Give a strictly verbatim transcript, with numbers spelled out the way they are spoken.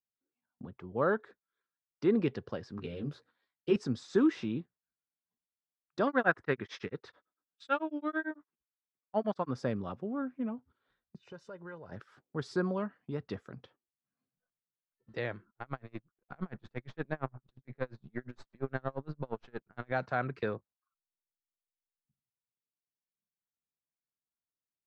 went to work, didn't get to play some games, ate some sushi, don't really have to take a shit. So we're almost on the same level. We're, you know, it's just like real life. We're similar, yet different. Damn, I might need, I might just take a shit now, just because you're just spewing out all this bullshit. I got time to kill.